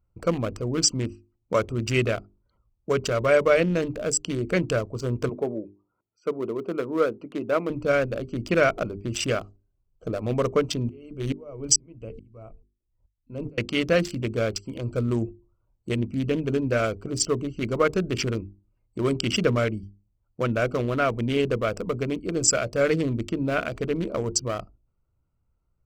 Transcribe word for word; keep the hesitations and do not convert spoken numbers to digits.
kan matar Will Smith wato Jada, wacce a baya-bayan nan ta aske kanta kusan talkwabo saboda wata larura da take damunta da ake kira alopecia. Kalaman barkwancin da bai yi wa Will Smith daɗi ba. Nan take ya tashi daga cikin 'yan kallo, ya nufi dandalin da Chris Rock yake gabatar da shirin, ya wanke shi da mari, wanda hakan wani abu ne da ba taɓa ganin irinsa a tarihin bikin na Academy Awards ba.